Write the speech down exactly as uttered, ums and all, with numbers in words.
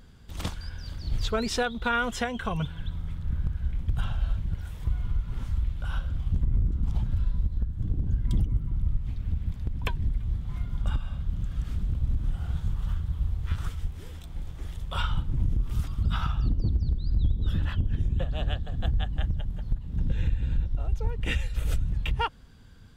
twenty-seven pound, ten common. Look at that. Oh, it's like